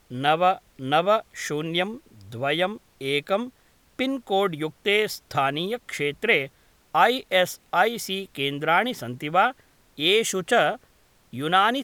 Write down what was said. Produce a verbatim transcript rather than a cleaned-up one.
नव नव शून्यं द्वयम् एकं पिन्कोड् युक्ते स्थानीयक्षेत्रे ऐ एस् ऐ सी केन्द्राणि सन्ति वा येषु च युनानि